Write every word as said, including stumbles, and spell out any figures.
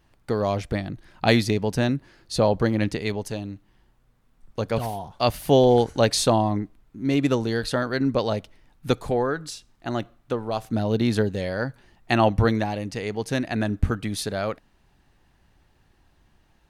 GarageBand. I use Ableton, so I'll bring it into Ableton, like a, oh. a full like song. Maybe the lyrics aren't written, but like the chords and like the rough melodies are there, and I'll bring that into Ableton and then produce it out.